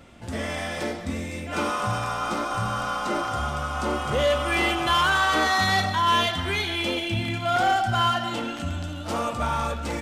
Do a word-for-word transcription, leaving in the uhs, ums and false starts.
Every night, every night I dream about you, about you.